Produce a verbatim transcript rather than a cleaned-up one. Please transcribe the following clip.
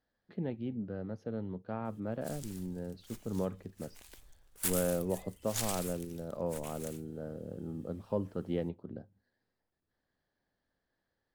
ممكن أجيب مثلًا مكعب مرقة من السوبر ماركت مثلًا، و وأحطها على ال آه على ال الخلطة دي يعني كلّها.